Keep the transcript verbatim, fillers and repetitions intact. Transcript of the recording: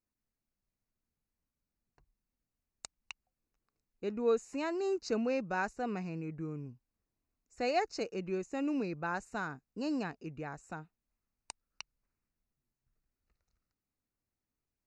Aduosia ne nkyɛmu ebiasa ma hɛn aduonu. Sɛ yɛkyɛ aduosia no mu ebiasa a, yɛnya aduasa.